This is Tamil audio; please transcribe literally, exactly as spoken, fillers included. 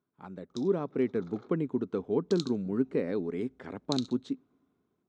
அந்த டூர் ஆபரேட்டர் புக் பண்ணி கொடுத்த ஹோட்டல் ரூம் முழுக்க ஒரே கரப்பான் பூச்சி.